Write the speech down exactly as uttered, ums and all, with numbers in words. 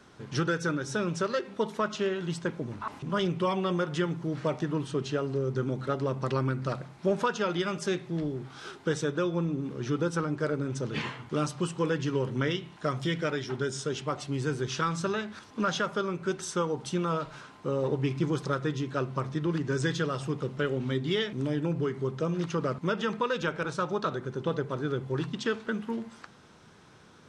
județene se înțeleg, pot face liste comune. Noi în toamnă mergem cu Partidul Social-Democrat la parlamentare. Vom face alianțe cu P S D-ul în județele în care ne înțelegem. Le-am spus colegilor mei ca în fiecare județ să-și maximizeze șansele, în așa fel încât să obțină uh, obiectivul strategic al partidului de zece la sută pe o medie. Noi nu boicotăm niciodată. Mergem pe legea care s-a votat de către toate partidele politice pentru